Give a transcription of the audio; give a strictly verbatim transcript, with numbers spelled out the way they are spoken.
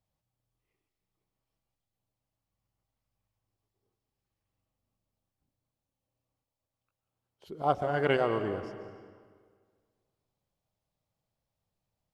Ah, se han agregado días.